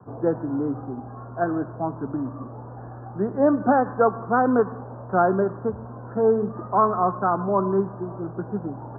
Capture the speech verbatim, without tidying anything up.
designations and responsibilities. The impact of climate, climatic change on our Samoan nations in the Pacific